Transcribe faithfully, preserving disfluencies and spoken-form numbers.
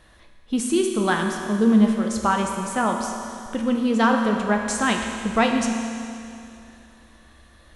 He sees the lamps or luminiferous bodies themselves, but when he is out of their direct sight, the brightness of